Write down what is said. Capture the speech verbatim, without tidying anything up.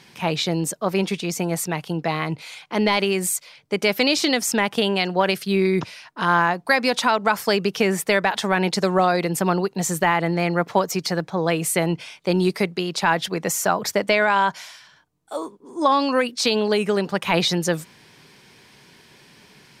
of introducing a smacking ban, and that is the definition of smacking and what if you uh, grab your child roughly because they're about to run into the road and someone witnesses that and then reports you to the police, and then you could be charged with assault, that there are long-reaching legal implications of